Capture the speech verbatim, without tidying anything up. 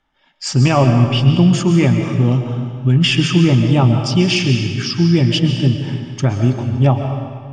此庙与屏东书院和文石书院一样，皆是以书院身份转为孔庙。